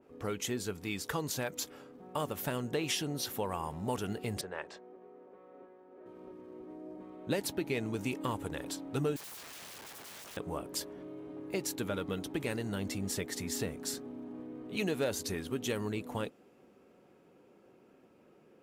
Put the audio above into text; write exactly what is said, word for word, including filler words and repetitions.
Approaches of these concepts are the foundations for our modern internet. Let's begin with the ARPANET, the most networks. Its development began in nineteen sixty-six. Universities were generally quite